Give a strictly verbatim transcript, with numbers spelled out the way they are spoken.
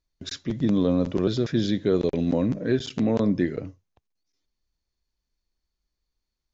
expliquin la naturalesa física del món és molt antiga.